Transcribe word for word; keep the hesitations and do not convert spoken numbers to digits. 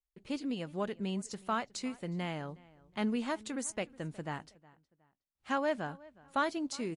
epitome of what it means to fight tooth and nail, and we have to respect them for that. However, fighting tooth